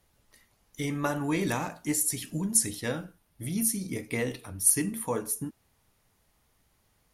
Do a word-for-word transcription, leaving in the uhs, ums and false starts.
Emanuela ist sich unsicher, wie sie ihr Geld am sinnvollsten